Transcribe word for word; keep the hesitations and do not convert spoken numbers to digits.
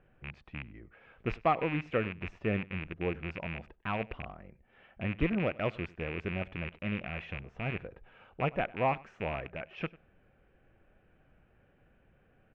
to you. The spot where we started to descend into the gorge was almost alpine, and given what else was there, was enough to make any eye on the side of it. Like that rock slide that shook